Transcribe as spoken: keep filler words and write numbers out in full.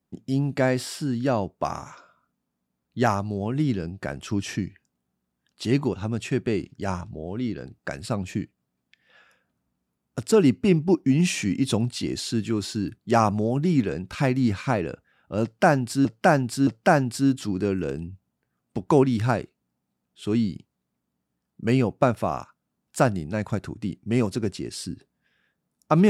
你应该是要把亚摩利人赶出去，结果他们却被亚摩利人赶上去。这里并不允许一种解释，就是亚摩利人太厉害了，而但支但支但支族的人不够厉害，所以没有办法占领那块土地，没有这个解释啊，没